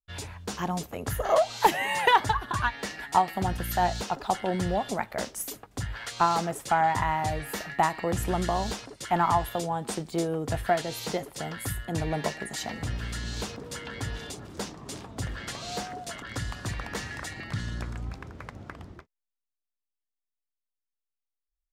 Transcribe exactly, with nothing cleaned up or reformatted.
I don't think so. I also want to set a couple more records um, as far as backwards limbo, and I also want to do the furthest distance in the limbo position.